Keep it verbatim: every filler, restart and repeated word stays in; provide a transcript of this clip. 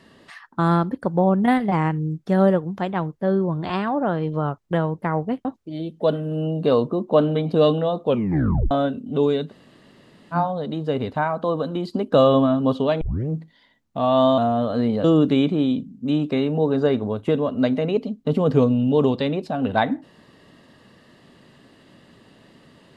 Ờ, pickleball á là chơi là cũng phải đầu tư quần áo rồi vợt đồ cầu các. Thì quần kiểu cứ quần bình thường nữa, quần ờ, đùi thao rồi đi giày thể thao, tôi vẫn đi sneaker mà một số anh ờ, gọi gì nhỉ? Tư tí thì đi cái mua cái giày của bọn chuyên bọn đánh tennis ý. Nói chung là thường mua đồ tennis sang để đánh.